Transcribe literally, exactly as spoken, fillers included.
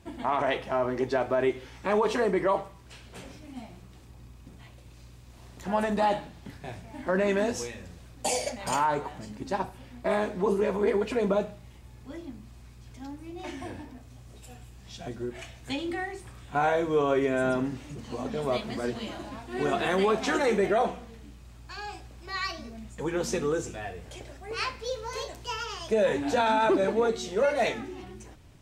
All right, Calvin, good job, buddy. And what's your name, big girl? What's your name? Come on in, Dad. Her name is? Quinn. Hi, Quinn. Good job. And what do we have over here? What's your name, bud? William. Tell him your name. Shy group. Fingers. Hi, William. Welcome, welcome, buddy. Well, and what's your name, big girl? Uh, Maddie. And we don't say to Lizzie. Maddie. Happy birthday. Good job. And what's your name?